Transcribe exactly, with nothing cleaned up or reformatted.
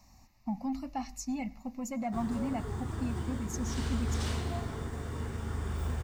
En contrepartie, elle proposait d'abandonner la propriété des sociétés d'exploitation.